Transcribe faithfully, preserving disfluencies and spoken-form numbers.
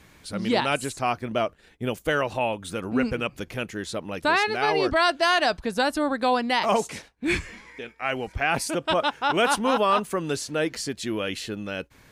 I mean, yes. We're not just talking about, you know, feral hogs that are ripping mm. up the country or something like so this. I'm glad you brought that up because that's where we're going next. Okay. Then I will pass the puck. Let's move on from the snake situation that